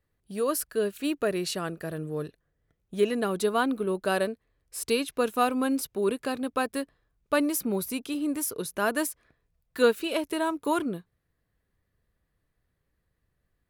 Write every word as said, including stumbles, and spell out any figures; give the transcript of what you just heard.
یہ اوس کٲفی پریشان کرن وول ییٚلہ نوجوان گلوکارن سٹیج پرفارمنس پوٗرٕ کرنہٕ پتہٕ پننس موسیقی ہندس استادس کٲفی احترام کوٚر نہٕ۔